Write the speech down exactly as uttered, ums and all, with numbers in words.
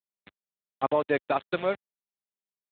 about their customer,